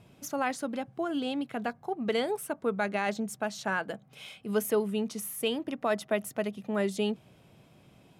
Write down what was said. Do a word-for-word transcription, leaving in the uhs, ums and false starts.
Vamos falar sobre a polêmica da cobrança por bagagem despachada. E você, ouvinte, sempre pode participar aqui com a gente.